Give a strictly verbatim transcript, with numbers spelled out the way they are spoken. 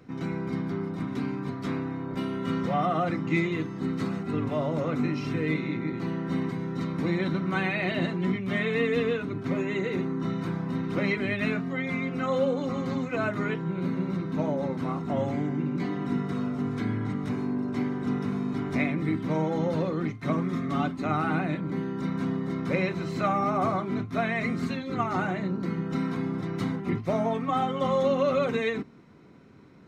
What a gift the Lord has shared with a man who never played, claiming every note I'd written for my own. And before it comes my time, there's a song of thanks in line before my Lord.